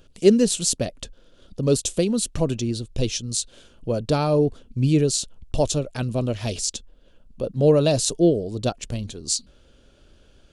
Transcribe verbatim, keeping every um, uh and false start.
In this respect, the most famous prodigies of patience were Douw, Mieris, Potter, and Van der Heist, but more or less all the Dutch painters.